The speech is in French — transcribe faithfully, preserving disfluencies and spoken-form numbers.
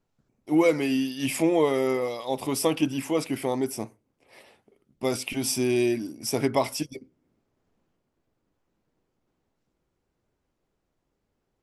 Ouais, mais ils ils font euh, entre cinq et dix fois ce que fait un médecin. Parce que c'est, ça fait partie des-